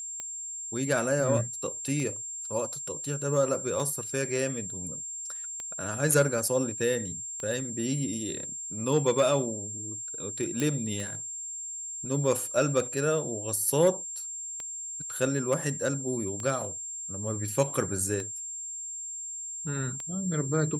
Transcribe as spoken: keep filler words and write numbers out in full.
ويجي عليا مم. وقت تقطيع، فوقت التقطيع ده بقى لا بيأثر فيا جامد، وم... انا عايز ارجع اصلي تاني، فاهم؟ بيجي نوبة بقى و... وتقلبني يعني، نوبة في قلبك كده وغصات، بتخلي الواحد قلبه يوجعه لما بيفكر بالذات. مم. يعني ربنا يتوب